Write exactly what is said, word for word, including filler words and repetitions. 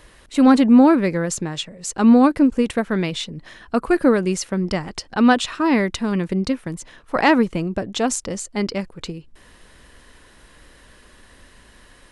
She wanted more vigorous measures, a more complete reformation, a quicker release from debt, a much higher tone of indifference for everything but justice and equity.